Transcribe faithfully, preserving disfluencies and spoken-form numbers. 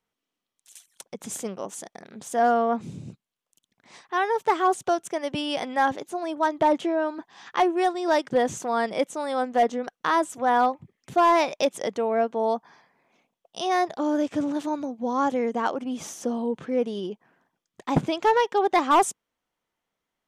it's a single sim. So I don't know if the houseboat's going to be enough. It's only one bedroom. I really like this one. It's only one bedroom as well, but it's adorable. And, oh, they could live on the water. That would be so pretty. I think I might go with the house